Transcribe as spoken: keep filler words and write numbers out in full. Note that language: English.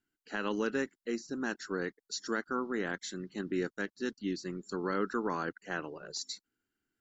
Catalytic asymmetric Strecker reaction can be effected using Thoreau-derived catalyst.